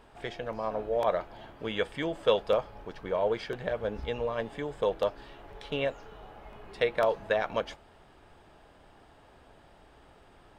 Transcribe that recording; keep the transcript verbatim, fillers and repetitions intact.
sufficient amount of water, where your fuel filter, which we always should have an inline fuel filter, can't take out that much